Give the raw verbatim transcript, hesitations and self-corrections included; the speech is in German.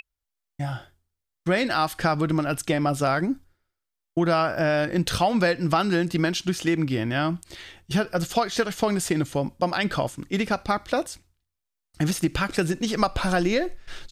ja, Brain A F K, würde man als Gamer sagen. Oder äh, in Traumwelten wandelnd die Menschen durchs Leben gehen, ja. Ich hatte, also vor, stellt euch folgende Szene vor, beim Einkaufen. Edeka Parkplatz. Ihr wisst, die Parkplätze sind nicht immer parallel,